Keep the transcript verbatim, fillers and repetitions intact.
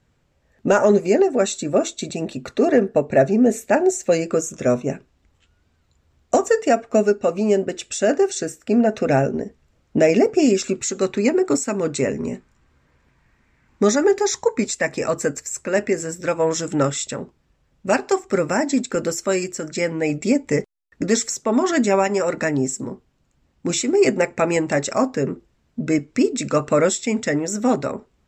Ma on wiele właściwości, dzięki którym poprawimy stan swojego zdrowia. Ocet jabłkowy powinien być przede wszystkim naturalny. Najlepiej, jeśli przygotujemy go samodzielnie. Możemy też kupić taki ocet w sklepie ze zdrową żywnością. Warto wprowadzić go do swojej codziennej diety, gdyż wspomoże działanie organizmu. Musimy jednak pamiętać o tym, by pić go po rozcieńczeniu z wodą.